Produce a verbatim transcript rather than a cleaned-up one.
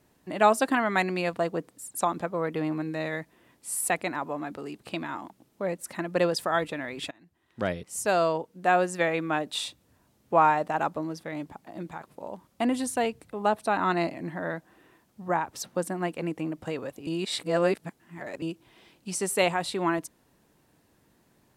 It also kind of reminded me of like what Salt and Pepper were doing when their second album, I believe, came out, where it's kind of, but it was for our generation. Right. So that was very much why that album was very imp- impactful. And it's just like Left Eye on it and her raps wasn't like anything to play with. She used to say how she wanted to